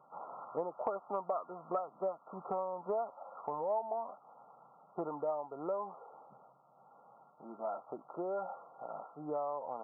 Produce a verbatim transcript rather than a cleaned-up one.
Any question about this Blackjack Toucan Jack from Walmart, hit them down below. You guys take care. I'll see y'all on